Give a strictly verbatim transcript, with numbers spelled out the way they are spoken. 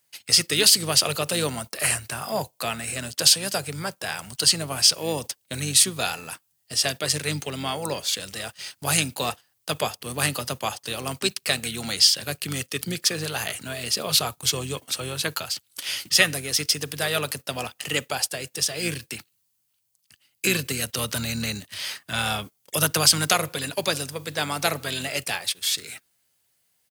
Ja sitten jossakin vaiheessa alkaa tajuamaan, että eihän tämä olekaan niin hieno. Tässä on jotakin mätää, mutta siinä vaiheessa oot jo niin syvällä, että sä et pääse rimpuilemaan ulos sieltä ja vahinkoa tapahtuu ja vahinkoa tapahtuu ja ollaan pitkäänkin jumissa ja kaikki miettii, että miksei se lähde. No ei se osaa, kun se on jo, se on jo sekas. Sen takia sitten siitä pitää jollakin tavalla repästä itsensä irti. Irti ja tuota niin, niin äh, otettava semmoinen tarpeellinen, opeteltava pitämään tarpeellinen etäisyys siihen.